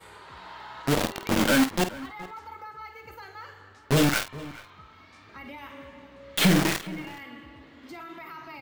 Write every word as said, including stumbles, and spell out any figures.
terbang lagi ke sana. Ada beneran. Jangan P H P.